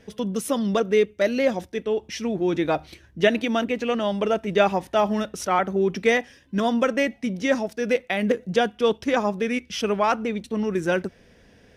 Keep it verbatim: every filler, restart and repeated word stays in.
दोस्तों दसंबर के पहले हफ्ते तो शुरू हो जाएगा, यानी कि मान के चलो नवंबर का तीजा हफ्ता हुण स्टार्ट हो चुका है। नवंबर के तीजे हफ्ते के एंड या चौथे हफ्ते की शुरुआत के विच तुहानूं रिजल्ट